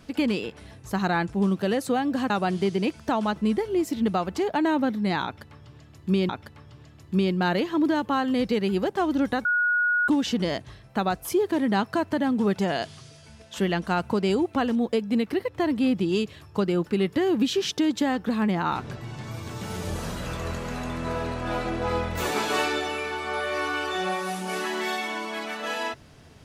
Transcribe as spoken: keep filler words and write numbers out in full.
කෙනේ සහරාන් පුහුණු කළ ස්වයංඝාතකයන් දෙදෙනෙක් තවමත් නිදැල්ලී සිටින බවට අනාවරණයක්. මියන්මාරයේ හමුදා පාලනයට එරෙහිව තවදුරටත් ഘോഷණ තවත් සිය ගණනක් අත්අඩංගුවට. ශ්‍රී ලංකා කොදෙව් පළමු එක්දින ක්‍රිකට් තරගයේදී කොදෙව් පිළට විශිෂ්ට ජයග්‍රහණයක්.